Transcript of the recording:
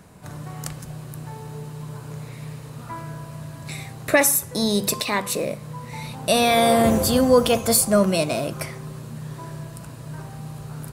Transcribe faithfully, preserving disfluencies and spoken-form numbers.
Press E to catch it, and you will get the snowman egg.